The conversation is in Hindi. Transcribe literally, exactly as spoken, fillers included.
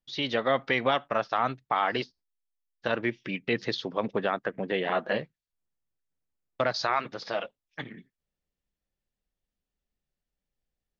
उसी जगह पे एक बार प्रशांत पहाड़ी सर भी पीटे थे शुभम को, जहां तक मुझे याद है। प्रशांत सर।